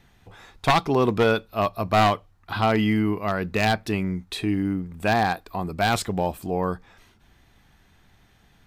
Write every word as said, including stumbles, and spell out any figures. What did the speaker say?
Talk a little bit uh, about how you are adapting to that on the basketball floor.